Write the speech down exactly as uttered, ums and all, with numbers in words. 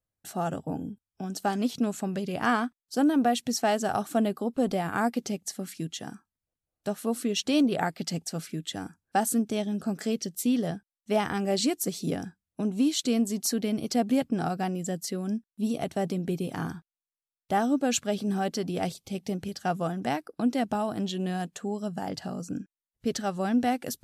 Forderungen. Und zwar nicht nur vom B D A, sondern beispielsweise auch von der Gruppe der Architects for Future. Doch wofür stehen die Architects for Future? Was sind deren konkrete Ziele? Wer engagiert sich hier? Und wie stehen sie zu den etablierten Organisationen, wie etwa dem B D A? Darüber sprechen heute die Architektin Petra Wollenberg und der Bauingenieur Tore Waldhausen. Petra Wollenberg ist